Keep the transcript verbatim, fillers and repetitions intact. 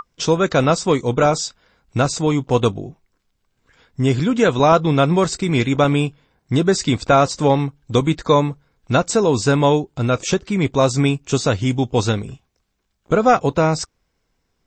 človeka na svoj obraz, na svoju podobu. Nech ľudia vládnu nad morskými rybami, nebeským vtáctvom, dobytkom, nad celou zemou a nad všetkými plazmi, čo sa hýbu po zemi. Prvá otázka.